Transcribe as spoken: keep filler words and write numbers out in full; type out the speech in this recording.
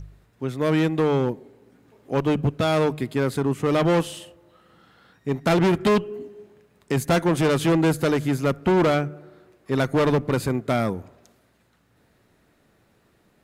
Pues no habiendo otro diputado que quiera hacer uso de la voz, en tal virtud está a consideración de esta legislatura el acuerdo presentado.